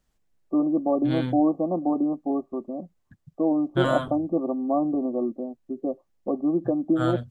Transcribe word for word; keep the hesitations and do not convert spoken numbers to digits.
तो उनकी बॉडी में हम्म। पोर्स है ना, बॉडी में पोर्स होते हैं, तो उनसे हाँ। असंख्य ब्रह्मांड निकलते हैं, ठीक है। और जो भी कंटिन्यूअस हाँ